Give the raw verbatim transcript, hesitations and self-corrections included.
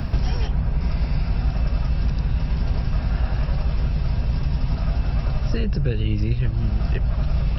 See, it's a bit easy.